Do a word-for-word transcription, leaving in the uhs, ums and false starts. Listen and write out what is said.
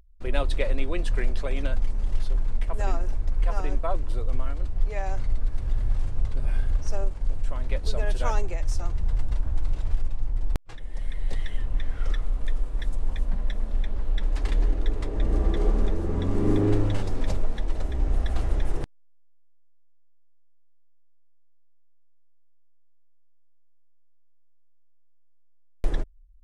Been able to get any windscreen cleaner, sort of covered, no, in, covered no. in bugs at the moment. Yeah. Uh, so we'll try and get we're some today. We're going to try and get some.